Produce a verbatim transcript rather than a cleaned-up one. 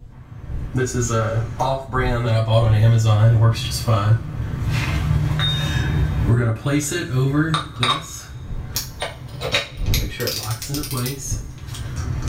This is a off-brand that I bought on Amazon. It works just fine. We're going to place it over this. Make sure it locks into place.